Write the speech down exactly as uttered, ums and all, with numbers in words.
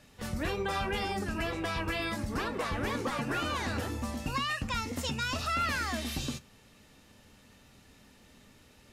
Roomba room, Roomba room, Roomba, Roomba room! Welcome to my house!